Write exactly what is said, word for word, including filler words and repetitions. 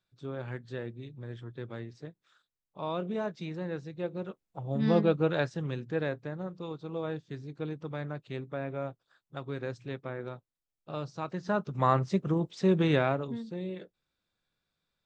जो है हट जाएगी मेरे छोटे भाई से। और भी यार चीजें जैसे कि अगर होमवर्क हम्म। अगर ऐसे मिलते रहते हैं ना, तो चलो भाई फिजिकली तो भाई ना खेल पाएगा ना कोई रेस्ट ले पाएगा। अ, साथ ही साथ मानसिक रूप से भी यार हम्म। उससे